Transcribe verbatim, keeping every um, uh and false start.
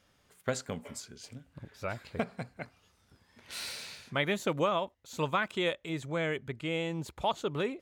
press conferences. You know? Exactly. Magnificent. Well, Slovakia is where it begins, possibly